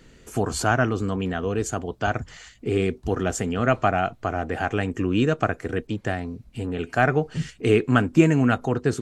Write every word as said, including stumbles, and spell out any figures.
forzar a los nominadores a votar eh, por la señora para, para dejarla incluida, para que repita en, en el cargo. Eh, mantienen una Corte